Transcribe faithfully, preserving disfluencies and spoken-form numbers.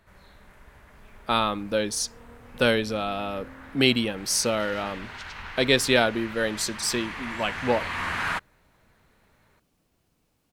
um, those those uh, mediums. So um, I guess, yeah, I'd be very interested to see like what